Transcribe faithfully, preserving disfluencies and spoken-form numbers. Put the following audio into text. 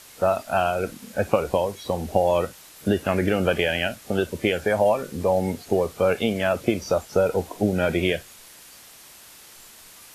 är ett företag som har liknande grundvärderingar som vi på P L C har. De står för inga tillsatser och onödighet